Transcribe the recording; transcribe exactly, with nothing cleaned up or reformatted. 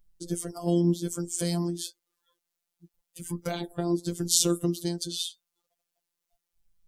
different homes, different families, different backgrounds, different circumstances.